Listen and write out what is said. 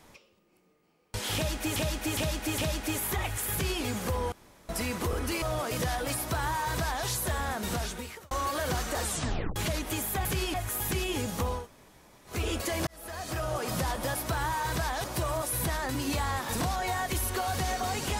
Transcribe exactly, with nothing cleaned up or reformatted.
Hej ti, hej ti, hej ti, hej ti, seksi budi, budi moj, da li spavaš sam, baš bih volela da si. Hej ti, seksi, seksi budi, pitaj me za broj, da da spavaš, to sam ja, tvoja disko devojka.